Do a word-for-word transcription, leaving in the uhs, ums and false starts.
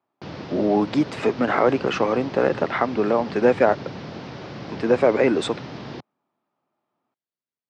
وجيت في من حوالي كشهرين تلاتة الحمد لله قمت دافع كنت دافع باقي الاقساط